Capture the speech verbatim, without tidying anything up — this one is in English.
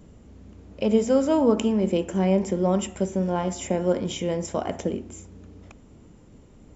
it is also working with a client to launch personalised travel insurance for athletes